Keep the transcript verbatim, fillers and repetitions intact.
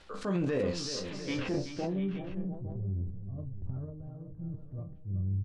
From this, he could form of parallel construction.